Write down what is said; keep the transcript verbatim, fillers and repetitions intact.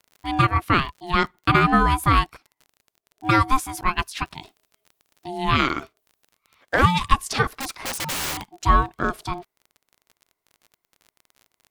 We never fight, yeah. And I'm always like, no, this is where it gets tricky. Yeah. I, it's tough because Chris and I don't often